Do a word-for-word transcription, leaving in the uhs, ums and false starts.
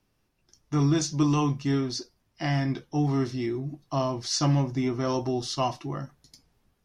The list below gives and overview of some of the available software.